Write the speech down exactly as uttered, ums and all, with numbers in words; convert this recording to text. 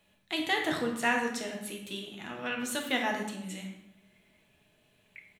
הייתה את החולצה הזאת שרציתי, אבל בסוף ירדתי מזה.